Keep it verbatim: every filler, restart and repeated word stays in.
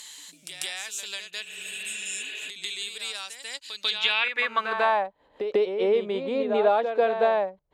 Gas cylinder delivery आस्ते पंजाह रुपए मंगदा है ते एह् मिगी निराश करदा है।